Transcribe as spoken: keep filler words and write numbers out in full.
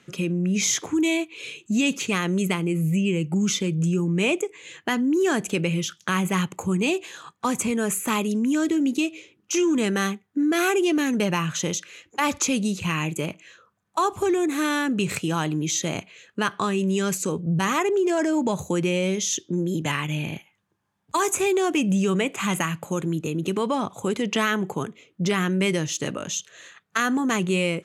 که میشکونه، یکی هم میزنه زیر گوش دیومد و میاد که بهش غضب کنه. آتنا سری میاد و میگه جون من، مرگ من ببخشش، بچگی کرده. آپولون هم بی خیال میشه و آینیاسو بر میداره و با خودش میبره. آتنا به دیومد تذکر میده، میگه بابا خودتو جمع کن، جنبه داشته باش. اما مگه